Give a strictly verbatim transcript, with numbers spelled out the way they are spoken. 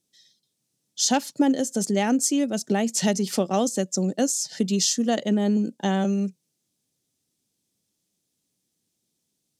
Schafft man es, das Lernziel, was gleichzeitig Voraussetzung ist, für die SchülerInnen ähm,